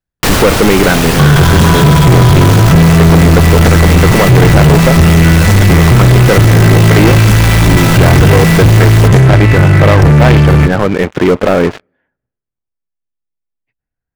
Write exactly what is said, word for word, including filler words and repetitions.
Un puerto muy grande, ¿no? Entonces, recomiendo, pues, recomiendo como hacer esa ruta, tiene como ese término frío, y ya luego después de Cali te vas para Bogotá y terminas en frío otra vez.